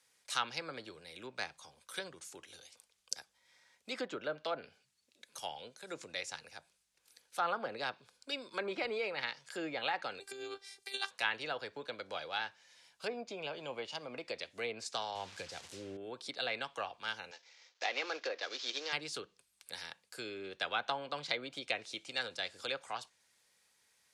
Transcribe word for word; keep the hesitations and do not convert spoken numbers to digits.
ทำให้มันมาอยู่ในรูปแบบของเครื่องดูดฝุ่นเลยนะนี่คือจุดเริ่มต้นของเครื่องดูดฝุ่นไดสันครับฟังแล้วเหมือนกับไม่มันมีแค่นี้เองนะฮะคืออย่างแรกก่อนคือเป็นหลักการที่เราเคยพูดกันบ่อยๆว่าเฮ้ยจริงๆแล้ว innovation มันไม่ได้เกิดจาก brainstorm เกิดจากโหคิดอะไรนอกกรอบมากนะแต่อันนี้มันเกิดจากวิธีที่ง่ายที่สุดนะฮะคือแต่ว่าต้องต้องใช้วิธีการคิดที่น่าสนใจคือเขาเรียก cross